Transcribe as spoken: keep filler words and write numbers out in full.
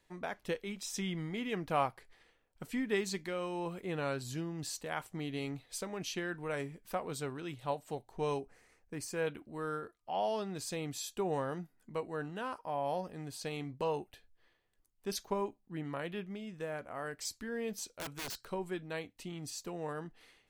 Welcome back to H C Medium Talk. A few days ago in a Zoom staff meeting, someone shared what I thought was a really helpful quote. They said, "We're all in the same storm, but we're not all in the same boat." This quote reminded me that our experience of this COVID nineteen storm